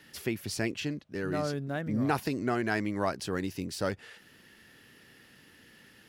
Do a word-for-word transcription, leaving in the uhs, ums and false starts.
It's FIFA sanctioned. There no is naming nothing, rights. no naming rights or anything. So